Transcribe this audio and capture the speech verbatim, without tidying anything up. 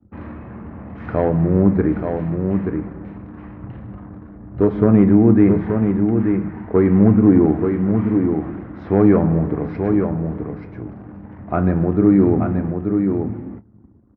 kao mudri, kao mudri. To su oni ljudi, to su oni ljudi koji mudruju, koji mudruju svojom mudro, svojom mudrošću, a ne mudruju, a ne mudruju